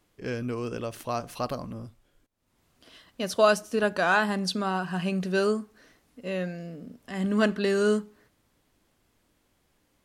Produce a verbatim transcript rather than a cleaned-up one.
øh, noget, eller fra, fradrage noget. Jeg tror også, det der gør, at han som har, har hængt ved, øhm, at nu er han blevet